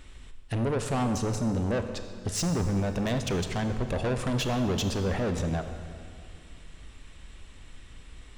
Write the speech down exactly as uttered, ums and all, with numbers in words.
And little Franz listened and looked. It seemed to him that the master was trying to put the whole French language into their heads, and that